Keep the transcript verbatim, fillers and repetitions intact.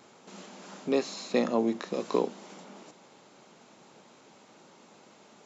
Ness sang a week ago.